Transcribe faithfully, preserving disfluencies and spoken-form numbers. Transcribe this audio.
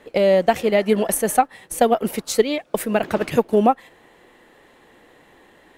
داخل هذه المؤسسة، سواء في التشريع أو في مراقبة الحكومة.